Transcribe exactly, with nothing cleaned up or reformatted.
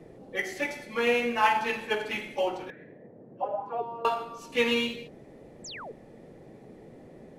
It's sixth of May nineteen fifty-four today. Tall, skinny,